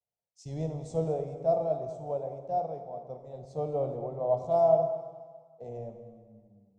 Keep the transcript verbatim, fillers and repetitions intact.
Si viene un solo de guitarra, le subo a la guitarra y cuando termine el solo le vuelvo a bajar. Eh,